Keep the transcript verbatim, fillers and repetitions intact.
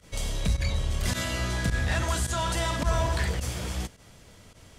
And we're so damn broke.